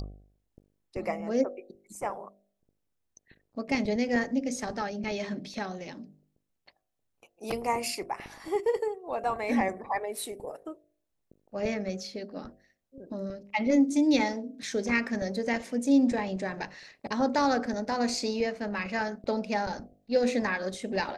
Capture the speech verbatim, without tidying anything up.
就感觉特别向往。我感觉那个那个小岛应该也很漂亮，应该是吧？我倒没还还没去过，我也没去过。嗯，反正今年暑假可能就在附近转一转吧。然后到了可能到了十一月份，马上冬天了，又是哪儿都去不了了。